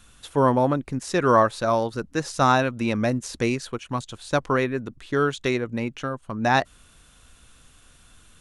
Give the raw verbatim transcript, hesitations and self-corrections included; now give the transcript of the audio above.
For a moment consider ourselves at this side of the immense space which must have separated the pure state of nature from that